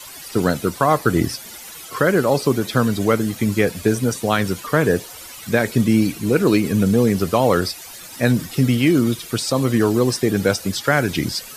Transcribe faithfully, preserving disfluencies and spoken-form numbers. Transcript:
to rent their properties. Credit also determines whether you can get business lines of credit that can be literally in the millions of dollars and can be used for some of your real estate investing strategies.